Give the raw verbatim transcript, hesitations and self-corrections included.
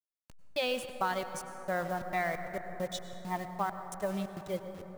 days the body was preserved unmarried, which had acquired stony rigidity.